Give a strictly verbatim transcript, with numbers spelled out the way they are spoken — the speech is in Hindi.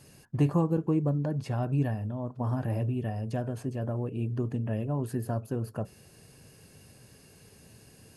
देखो अगर कोई बंदा जा भी रहा है ना और वहां रह भी रहा है, ज्यादा से ज्यादा वो एक दो दिन रहेगा, उस हिसाब से उसका